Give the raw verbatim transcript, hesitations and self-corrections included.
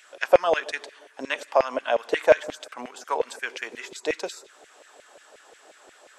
If I'm elected in the next Parliament, I will take actions to promote Scotland's fair trade nation status.